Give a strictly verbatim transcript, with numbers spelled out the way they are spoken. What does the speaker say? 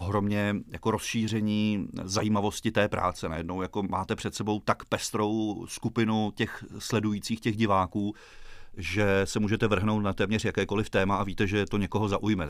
ohromně jako rozšíření zajímavosti té práce. Najednou jako máte před sebou tak pestrou skupinu těch sledujících, těch diváků, že se můžete vrhnout na téměř jakékoliv téma a víte, že to někoho zaujme.